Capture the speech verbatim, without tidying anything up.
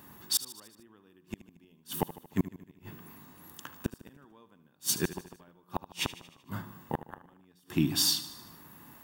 so rightly related human beings form community. This interwovenness is what the Bible calls shalom, or harmonious peace.